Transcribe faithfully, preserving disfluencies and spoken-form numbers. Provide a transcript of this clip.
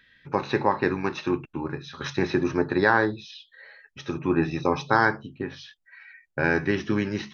Pode ser qualquer uma de estruturas, resistência dos materiais, estruturas isostáticas, uh, desde o início